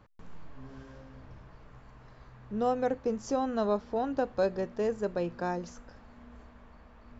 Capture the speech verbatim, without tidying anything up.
номер пенсионного фонда пгт забайкальск